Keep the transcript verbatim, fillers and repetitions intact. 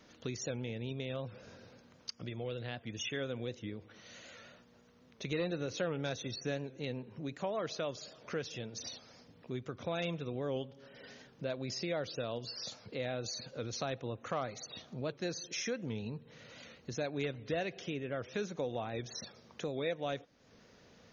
please send me an email. I'd be more than happy to share them with you. To get into the sermon message, then, in we call ourselves Christians. We proclaim to the world that we see ourselves as a disciple of Christ. What this should mean is that we have dedicated our physical lives to a way of life